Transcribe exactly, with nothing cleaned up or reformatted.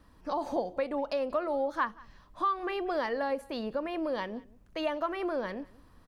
โอ้โหไปดูเองก็รู้ค่ะห้องไม่เหมือนเลยสีก็ไม่เหมือนเตียงก็ไม่เหมือน